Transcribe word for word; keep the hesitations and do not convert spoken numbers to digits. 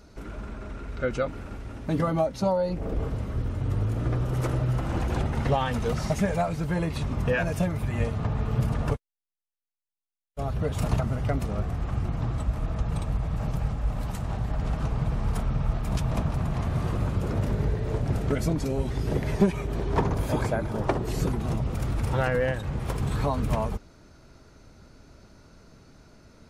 Go jump. Thank you very much. Sorry. Blind us. That's it. That was the village yeah. entertainment for the year. Nice British camping a campsite. Brits on tour. Fucking hell. So hot. I know, yeah. Can't park.